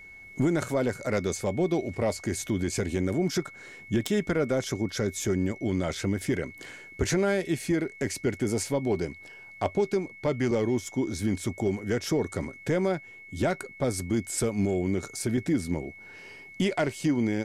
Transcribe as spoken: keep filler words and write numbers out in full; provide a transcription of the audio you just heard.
Вы на хвалях Радасвабоду у праскай студыі Сергей Навумчык, якія перадачы гучаць сёння ў нашым эфіры. Пачынае эфір «Экспертыза свабоды», а потым па-беларуску з Вінцуком-Вячоркам. Тэма «Як пазбыцца моўных саветызмаў». І архіўныя